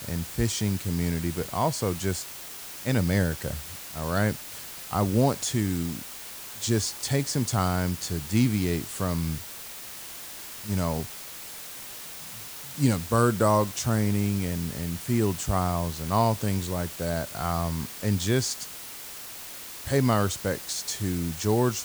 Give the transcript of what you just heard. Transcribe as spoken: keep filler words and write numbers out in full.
and fishing community, but also just in America. All right. I want to just take some time to deviate from, you know, you know, bird dog training and, and field trials and all things like that. Um, and just pay my respects to George